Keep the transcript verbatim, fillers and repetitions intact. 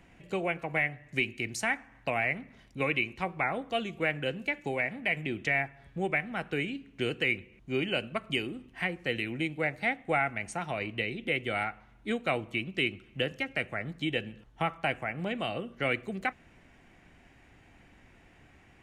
cơ quan công an, viện kiểm sát, tòa án gọi điện thông báo có liên quan đến các vụ án đang điều tra, mua bán ma túy, rửa tiền, gửi lệnh bắt giữ hay tài liệu liên quan khác qua mạng xã hội để đe dọa, yêu cầu chuyển tiền đến các tài khoản chỉ định hoặc tài khoản mới mở rồi cung cấp